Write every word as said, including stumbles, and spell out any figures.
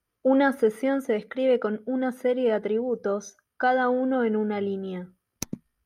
Una sesión se describe con una serie de atributos, cada uno en una línea.